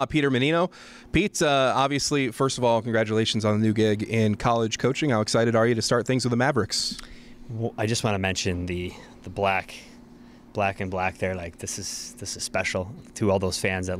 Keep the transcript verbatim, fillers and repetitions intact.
Peter Menino. Pete, uh, obviously, first of all, congratulations on the new gig in college coaching. How excited are you to start things with the Mavericks? Well, I just want to mention the the black, black and black there. Like this is this is special to all those fans that